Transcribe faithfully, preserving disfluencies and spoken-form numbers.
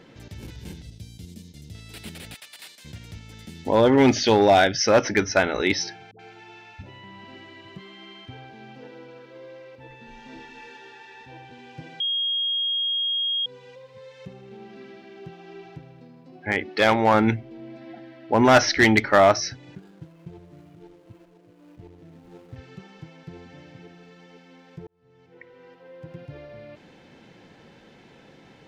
Well, everyone's still alive, so that's a good sign at least. Alright, down one. One last screen to cross.